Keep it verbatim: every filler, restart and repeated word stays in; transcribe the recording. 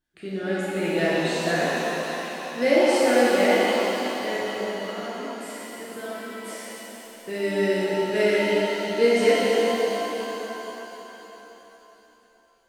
Üniversiteye gelmişler ve şöyle, eee, ve Recep